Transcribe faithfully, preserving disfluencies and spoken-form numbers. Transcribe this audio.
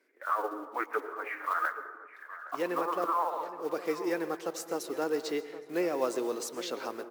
او ملتب مشفانه یعنی مطلب او بخې یعنی مطلب ستاسو دا دی چې نه یوازې ولسمشر حامد